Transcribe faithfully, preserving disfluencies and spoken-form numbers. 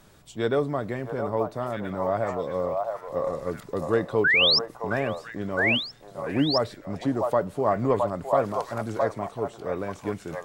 Yeah, that was my game plan the whole time. You know, I have a a, a, a great coach, uh, Lance. You know, he, uh, we watched Machida fight before. I knew I was going to have to fight him, and I just asked my coach, uh, Lance Gibson,